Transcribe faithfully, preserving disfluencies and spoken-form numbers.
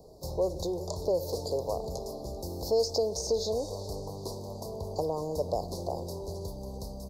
will do perfectly well. First incision along the backbone.